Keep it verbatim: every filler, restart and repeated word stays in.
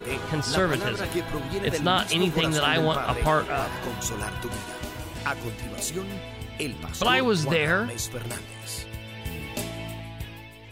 conservatism. It's not anything that I want a part of. But I was there.